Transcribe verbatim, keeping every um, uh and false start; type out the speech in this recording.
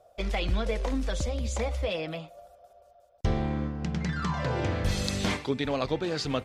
treinta y nueve punto seis F M. Continua la COPE, és